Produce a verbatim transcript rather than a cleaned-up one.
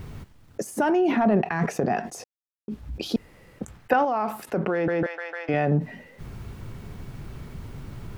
Sonny had an accident. He fell off the bridge and